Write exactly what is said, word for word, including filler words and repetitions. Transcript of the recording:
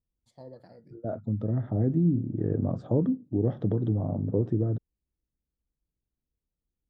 اصحابك عادي؟ لا كنت رايح عادي مع اصحابي، ورحت برضو مع مراتي بعد